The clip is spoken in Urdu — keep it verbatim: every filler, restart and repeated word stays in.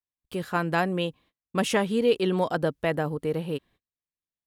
کہ خاندان میں مشاہیر علم و ادب پیدا ہوتے رہے۔